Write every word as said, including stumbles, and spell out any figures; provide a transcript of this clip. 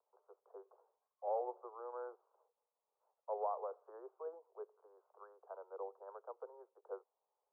just take all of the rumors a lot less seriously with these three kind of middle camera companies, because